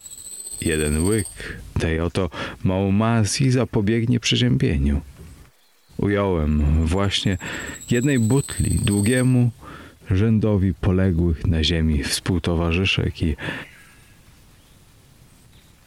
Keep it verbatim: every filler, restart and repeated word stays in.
Jeden łyk tej oto małomazji zapobiegnie przeziębieniu. Ująłem właśnie jednej butli długiemu rzędowi poległych na ziemi współtowarzyszek i